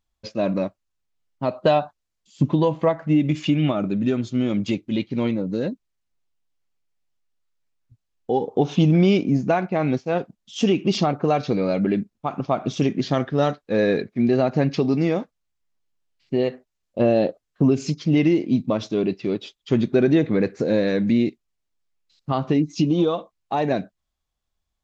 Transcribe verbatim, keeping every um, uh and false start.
derslerde. Hatta School of Rock diye bir film vardı, biliyor musun bilmiyorum, Jack Black'in oynadığı. O, o filmi izlerken mesela sürekli şarkılar çalıyorlar. Böyle farklı farklı sürekli şarkılar e, filmde zaten çalınıyor. İşte e, klasikleri ilk başta öğretiyor. Ç- çocuklara diyor ki böyle t- e, bir tahtayı siliyor. Aynen.